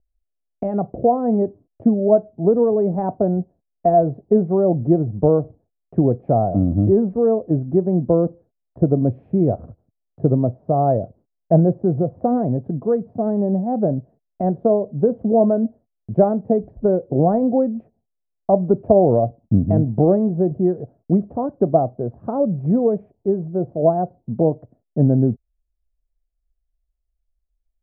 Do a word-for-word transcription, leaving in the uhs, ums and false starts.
and applying it to what literally happened as Israel gives birth to a child. Mm-hmm. Israel is giving birth to the Mashiach, to the Messiah. And this is a sign. It's a great sign in heaven. And so this woman, John takes the language of the Torah mm-hmm. and brings it here. We've talked about this. How Jewish is this last book in the New Testament?